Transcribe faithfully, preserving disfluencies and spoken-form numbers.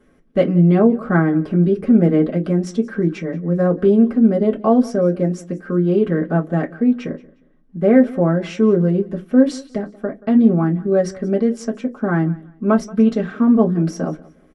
that no crime can be committed against a creature without being committed also against the creator of that creature. Therefore, surely, the first step for anyone who has committed such a crime must be to humble himself